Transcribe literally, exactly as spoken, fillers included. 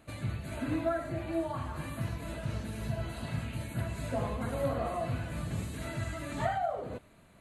一边经过小朋友的。